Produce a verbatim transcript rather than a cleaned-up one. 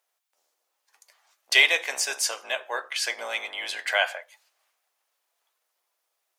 Data consists of network signaling and user traffic.